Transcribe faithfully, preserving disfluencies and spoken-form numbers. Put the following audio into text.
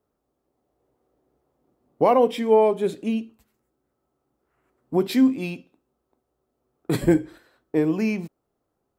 Why don't you all just eat what you eat and leave